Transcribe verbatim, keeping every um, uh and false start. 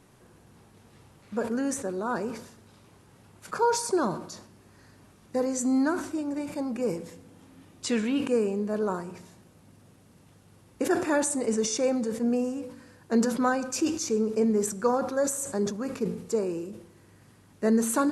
But lose their life? Of course not. There is nothing they can give to regain their life. If a person is ashamed of me and of my teaching in this godless and wicked day, then the Son